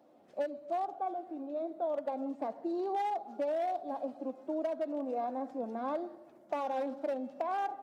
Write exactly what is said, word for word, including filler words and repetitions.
el fortalecimiento organizativo de las estructuras de la Unidad Nacional para enfrentar